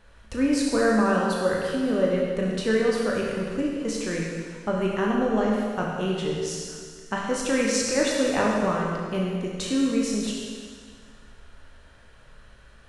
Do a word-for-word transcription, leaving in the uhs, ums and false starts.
Three square miles were accumulated the materials for a complete history of the animal life of ages, a history scarcely outlined in the two recent